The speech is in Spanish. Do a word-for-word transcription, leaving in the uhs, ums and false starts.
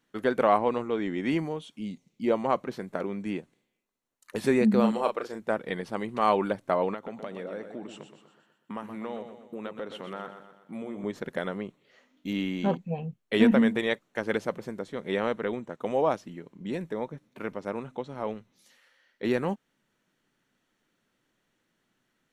Es que el trabajo nos lo dividimos y, y vamos a presentar un día. Ese día que Ujú. vamos a presentar, en esa misma aula estaba una compañera de curso, más no una persona muy, muy cercana a mí. Y Ok. ella también Ujú. tenía que hacer esa presentación. Ella me pregunta, ¿cómo vas? Y yo, bien, tengo que repasar unas cosas aún. Ella no,